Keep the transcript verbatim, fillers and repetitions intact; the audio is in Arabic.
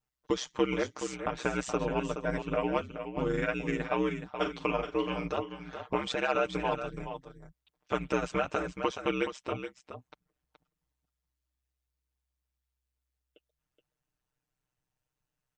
بوش بول ليجز عشان لسه بقول لك يعني في الاول، وقال لي حاول ادخل على البروجرام ده وامشي عليه على قد ما اقدر يعني. فانت سمعت عن بوش بول ليجز ده؟